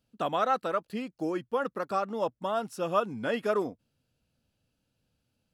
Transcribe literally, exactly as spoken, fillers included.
તમારા તરફથી કોઈ પણ પ્રકારનું અપમાન સહન નહીં કરું.